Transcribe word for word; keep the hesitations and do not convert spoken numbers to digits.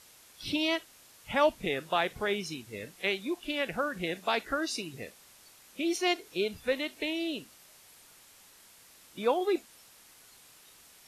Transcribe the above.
can't help him by praising him, and you can't hurt him by cursing him. He's an infinite being. The only